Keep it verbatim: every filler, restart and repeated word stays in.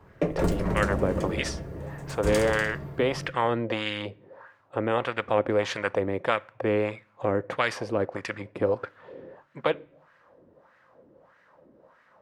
to be murdered by police. So they're based on the amount of the population that they make up, they are twice as likely to be killed. But